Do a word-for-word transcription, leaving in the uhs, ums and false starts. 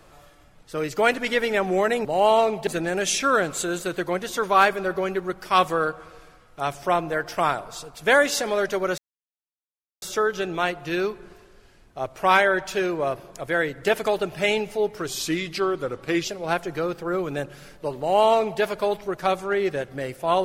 So he's going to be giving them warning, long, and then assurances that they're going to survive and they're going to recover uh, from their trials. It's very similar to what a surgeon might do uh, prior to a, a very difficult and painful procedure that a patient will have to go through, and then the long, difficult recovery that may follow.